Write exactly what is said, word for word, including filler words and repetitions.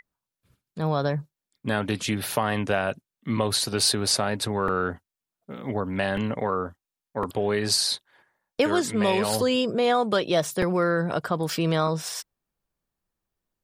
No other. Now, did you find that most of the suicides were were men or or boys? It was male? Mostly male, but yes, there were a couple females.